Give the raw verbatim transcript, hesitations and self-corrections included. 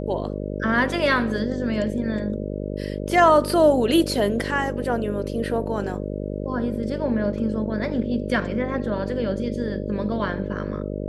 过啊。这个样子是什么游戏呢？叫做武力全开，不知道你有没有听说过呢？不好意思，这个我没有听说过。那你可以讲一下它主要这个游戏是怎么个玩法吗？